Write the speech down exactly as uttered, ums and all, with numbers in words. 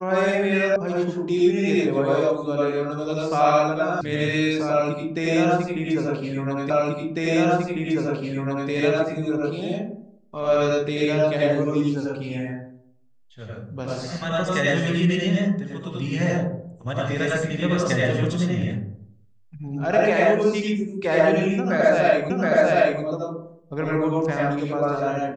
भाई मेरा भाई छुट्टी भी नहीं देते भाई ऑफिस वाले। उन्होंने मतलब साल का ना, मेरे साल की तेरह सिक लीव्स रखी है उन्होंने, साल की तेरह सिक लीव्स रखी है उन्होंने, तेरह सिक लीव रखी है और तेरह कैजुअल लीव्स रखी है। अच्छा, बस हमारे पास कैजुअल लीव नहीं है, तेरे को तो दी है। हमारी तेरह सिक लीव है, बस कैजुअल कुछ नहीं है। अरे कैजुअल लीव, कैजुअल लीव ना पैसा आएगी, ना पैसा आएगी मतलब अगर मेरे को फैमिली के पास जाना है